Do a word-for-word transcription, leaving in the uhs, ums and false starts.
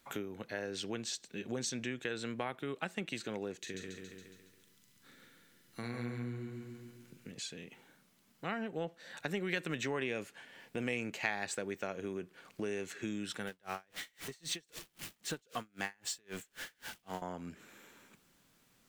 as Winston, Winston Duke as M'Baku. I think he's going to live too. Um, let me see. All right, well, I think we got the majority of the main cast that we thought who would live, who's going to die. This is just such a massive um,